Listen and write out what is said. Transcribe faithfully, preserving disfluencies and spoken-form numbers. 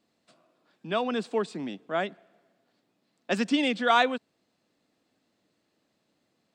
No one is forcing me, right? As a teenager, I was